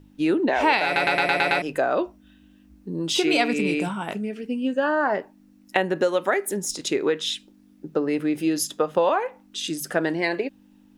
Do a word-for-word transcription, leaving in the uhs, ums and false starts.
you know hey. about Ego. And give she, me everything you got. Give me everything you got. And the Bill of Rights Institute, which I believe we've used before. She's come in handy.